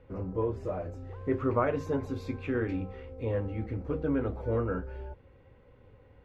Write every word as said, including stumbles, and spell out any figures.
on both sides. They provide a sense of security, and you can put them in a corner